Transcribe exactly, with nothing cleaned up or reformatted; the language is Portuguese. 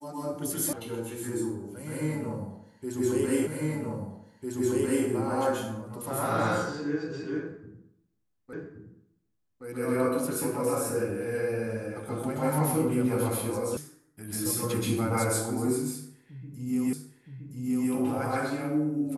Quando precisa, a gente fez o Venom, fez o Venom, fez o Venom, Batman, tô falando. Foi legal que você conta a série. É, acompanha uma família mafiosa, eles são vítimas de várias coisas, e eu, e eu lá é o